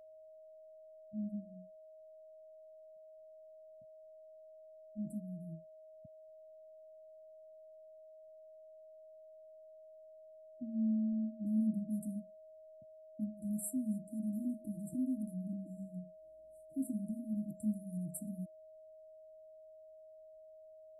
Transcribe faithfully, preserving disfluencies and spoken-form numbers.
음. 음. 음, 네, 맞아요. 어, 날씨 얘기를 하니까 이제 생각이 났는데, 사실 이런 거 같은 경우는 지금